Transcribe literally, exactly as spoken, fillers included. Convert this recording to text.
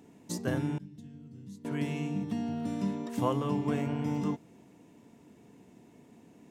Then to the street, following the